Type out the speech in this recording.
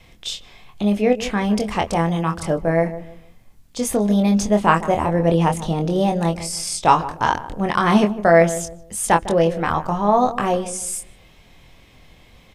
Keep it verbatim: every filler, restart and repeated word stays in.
And if you're trying to cut down in October, just lean into the fact that everybody has candy and like stock up. When I first stepped away from alcohol, I